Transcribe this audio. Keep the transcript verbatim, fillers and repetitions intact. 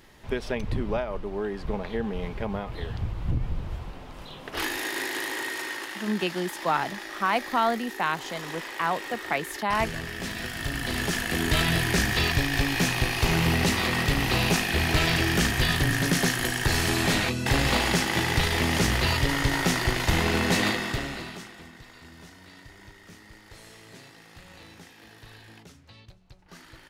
This ain't too loud to where he's gonna hear me and come out here. From Giggly Squad, high quality fashion without the price tag.